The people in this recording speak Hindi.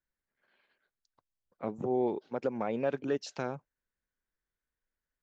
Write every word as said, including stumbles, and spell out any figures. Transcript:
अब वो मतलब माइनर ग्लिच था।